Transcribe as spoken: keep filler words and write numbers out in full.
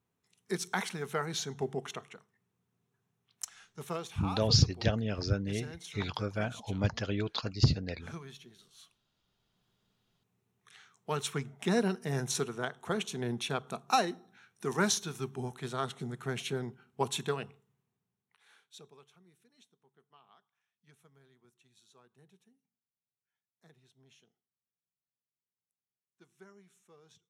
Dans ces dernières années, il revint aux matériaux traditionnels. Once we get an answer to that question in chapter eight, the rest of the book is asking the question, what's he doing? So by the time you finish the book of Mark, you're familiar with Jesus' identity and his mission. The very first